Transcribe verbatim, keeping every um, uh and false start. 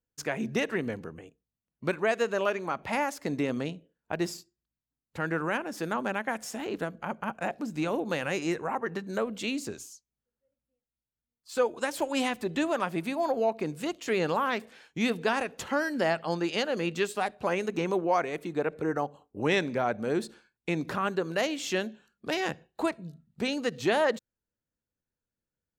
this guy, he did remember me. But rather than letting my past condemn me, I just turned it around and said, no, man, I got saved. I, I, I, that was the old man. I, it, Robert didn't know Jesus. So that's what we have to do in life. If you want to walk in victory in life, you've got to turn that on the enemy, just like playing the game of what if. You've got to put it on when God moves. In condemnation, man, quit being the judge.